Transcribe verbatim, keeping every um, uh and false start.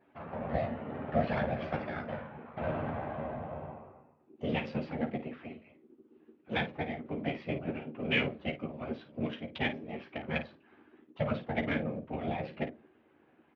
Ε, όχι άλλα στα αυτιά. Γεια σας αγαπητοί φίλοι. Δεύτερη εκπομπή σήμερα του νέου κύκλου μας, μουσικές διασκευές, και μας περιμένουν πολλές και